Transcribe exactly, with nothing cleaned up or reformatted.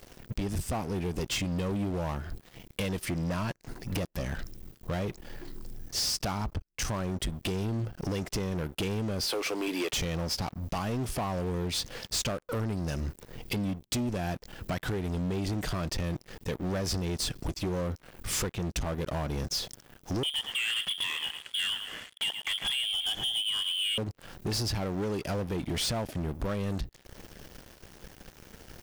Be the thought leader that you know you are. And if you're not, get there, right? Stop trying to game LinkedIn or game a social media channel. Stop buying followers. Start earning them. And you do that by creating amazing content that resonates with your freaking target audience. This is how to really elevate yourself and your brand.